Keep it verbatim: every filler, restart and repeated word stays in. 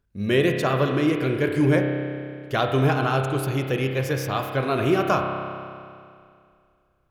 میرے چاول میں یہ کنکر کیوں ہے؟ کیا تمہیں اناج کو صحیح طریقے سے صاف کرنا نہیں آتا؟